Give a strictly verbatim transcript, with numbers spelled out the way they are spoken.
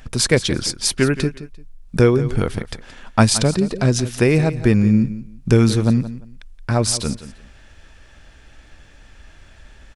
The sketches, spirited though imperfect, I studied as if they had been those of an Houston.